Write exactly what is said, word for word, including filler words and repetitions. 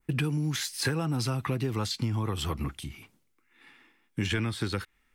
domů zcela na základě vlastního rozhodnutí. Žena se zachová